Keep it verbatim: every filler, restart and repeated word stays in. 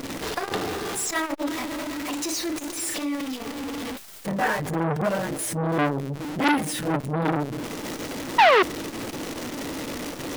Sorry, I, I just wanted to scare you. That hurts me. That's what me.